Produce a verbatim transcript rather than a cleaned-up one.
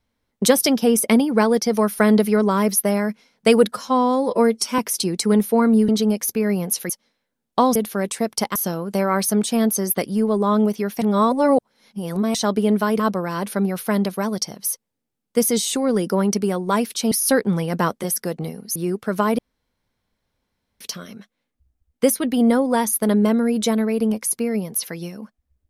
Just in case any relative or friend of your lives there, they would call or text you to inform you of changing experience for you. Also, for a trip to Esso, there are some chances that you, along with your family, shall be invited Abarad from your friend of relatives. This is surely going to be a life change. Certainly about this good news you provided time. This would be no less than a memory-generating experience for you.